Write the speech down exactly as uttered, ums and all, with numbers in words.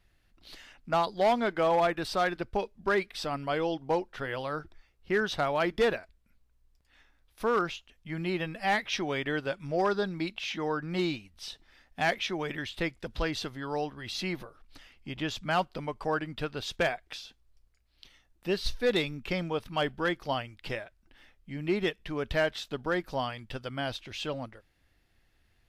Not long ago, I decided to put brakes on my old boat trailer. Here's how I did it. First, you need an actuator that more than meets your needs. Actuators take the place of your old receiver. You just mount them according to the specs. This fitting came with my brake line kit. You need it to attach the brake line to the master cylinder.